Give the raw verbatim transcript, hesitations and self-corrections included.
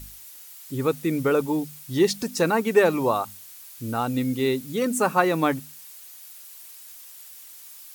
ಇವತ್ತಿನ್ ಬೆಳಗು ಎಷ್ಟ್ ಚೆನ್ನಾಗಿದೆ ಅಲ್ವಾ? ನಾನ್ ನಿಮ್ಗೆ ಏನ್ ಸಹಾಯ ಮಾಡ್